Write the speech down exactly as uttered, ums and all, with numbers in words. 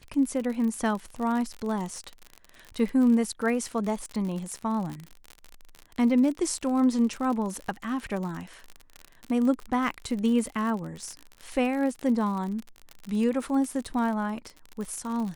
consider himself thrice blessed, to whom this graceful destiny has fallen, and amid the storms and troubles of afterlife, may look back to these hours, fair as the dawn, beautiful as the twilight, with solace.